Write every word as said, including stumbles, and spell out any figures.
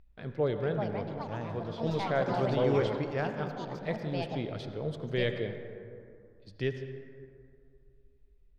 Employer branding wordt het. Ja, ja. Wordt het onderscheid. Dat wordt de U S P. Ja? Ja, dat is echt een U S P. Als je bij ons komt werken, is dit